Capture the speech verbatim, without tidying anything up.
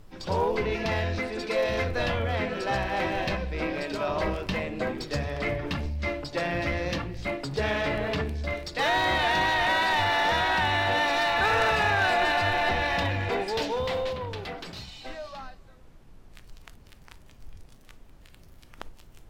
Holding hands together and laughing, and all then you dance, dance, dance, dance. Oh, oh, oh.